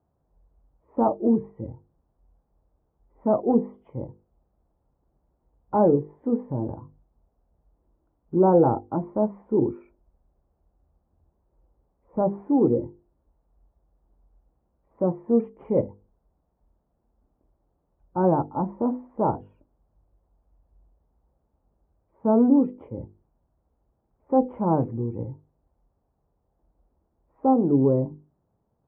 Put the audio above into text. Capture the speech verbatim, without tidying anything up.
Sa'use, sa'usce, al susara, lala asasur, sasure, sasurce, ara asassar, salurce, saçarlure, salue,